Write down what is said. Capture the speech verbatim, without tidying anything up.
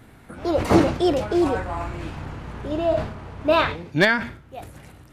Eat it, eat it, eat it, eat it. Eat it. Now. Now? Yes.